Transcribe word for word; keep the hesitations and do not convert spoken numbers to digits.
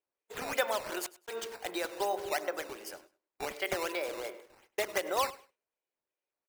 freedom of research and eco-fundamentalism. Yesterday only I read that the note